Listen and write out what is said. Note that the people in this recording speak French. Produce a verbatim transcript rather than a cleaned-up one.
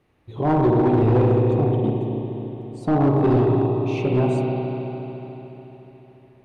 Grande Bruyère trente-huit, cent vingt et un Chenasse